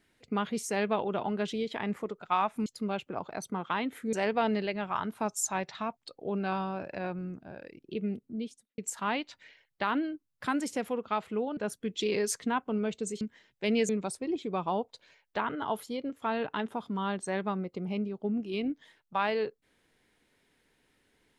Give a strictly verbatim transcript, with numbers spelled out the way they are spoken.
Mache ich selber oder engagiere ich einen Fotografen, zum Beispiel auch erstmal reinfühlen, selber eine längere Anfahrtszeit habt oder ähm, eben nicht so viel Zeit, dann kann sich der Fotograf lohnen. Das Budget ist knapp und möchte sich, wenn ihr seht, was will ich überhaupt, dann auf jeden Fall einfach mal selber mit dem Handy rumgehen, weil